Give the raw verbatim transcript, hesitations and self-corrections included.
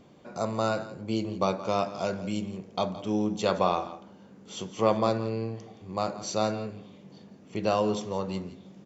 Ahmad Bin Bakar Bin Abdullah Jabbar Suratman Markasan Firdaus Nordin